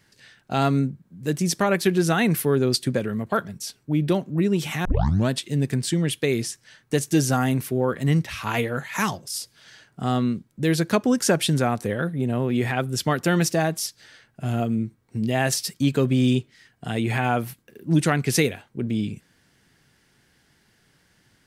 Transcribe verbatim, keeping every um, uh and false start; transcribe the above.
um, that these products are designed for those two bedroom apartments. We don't really have much in the consumer space that's designed for an entire house. Um, there's a couple exceptions out there. You know, you have the smart thermostats, um, Nest, Ecobee, uh, you have Lutron Caseta would be